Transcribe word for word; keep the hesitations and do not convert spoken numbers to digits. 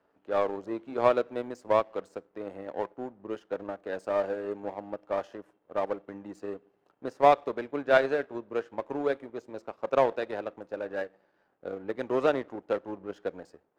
क्या रोज़े की हालत में मिसवाक कर सकते हैं और टूथब्रश करना कैसा है? मोहम्मद काशिफ रावलपिंडी से। मिसवाक तो बिल्कुल जायज़ है, टूथब्रश मकरूह है क्योंकि इसमें इसका ख़तरा होता है कि हलक में चला जाए, लेकिन रोज़ा नहीं टूटता टूथब्रश करने से।